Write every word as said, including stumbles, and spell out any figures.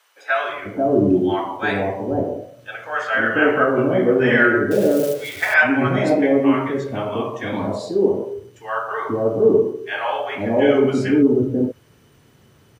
tell you to walk away. And of course, I remember when we were there, we had one of these pickpockets come up to us, to our group. And all we could do was simply